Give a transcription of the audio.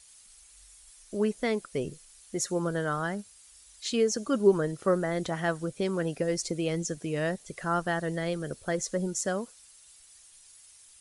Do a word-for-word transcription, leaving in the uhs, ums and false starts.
We thank thee, this woman and I. She is a good woman for a man to have with him when he goes to the ends of the earth to carve out a name and a place for himself.